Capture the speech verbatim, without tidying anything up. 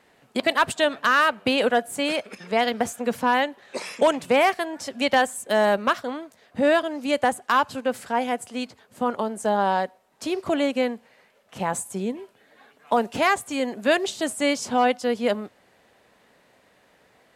Ihr könnt abstimmen, A, B oder C, wäre im besten gefallen. Und während wir das äh, machen, hören wir das absolute Freiheitslied von unserer Teamkollegin Kerstin. Und Kerstin wünschte sich heute hier im